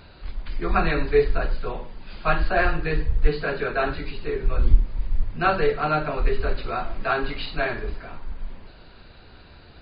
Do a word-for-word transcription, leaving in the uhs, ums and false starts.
ヨハネの弟子たちとパリサイ派の弟子たちは断食しているのに、なぜあなたの弟子たちは断食しないのですか。